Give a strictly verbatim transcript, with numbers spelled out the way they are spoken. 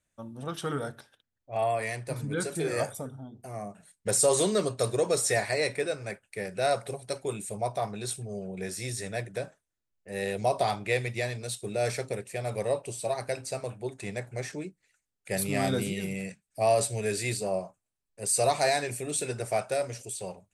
ما بشغلش بالي بالاكل. اه يعني انت لما بتسافر. تخليتي احسن حاجه. اه بس اظن من التجربه السياحيه كده انك ده بتروح تاكل في مطعم اللي اسمه لذيذ هناك ده. آه، مطعم جامد يعني الناس كلها شكرت فيه. انا جربته الصراحه، اكلت سمك بلطي هناك مشوي. كان اسمه ايه، لذيذ؟ يعني اه اسمه لذيذ اه. الصراحه يعني الفلوس اللي دفعتها مش خساره.